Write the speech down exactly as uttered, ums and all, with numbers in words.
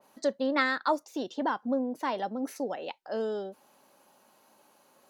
จุดนี้นะเอาสีที่แบบมึงใส่แล้วมึงสวยอะเออ